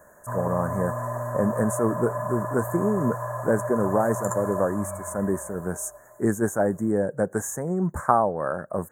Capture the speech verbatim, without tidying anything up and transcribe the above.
going on here. And and so the, the, the theme that's going to rise up out of our Easter Sunday service is this idea that the same power of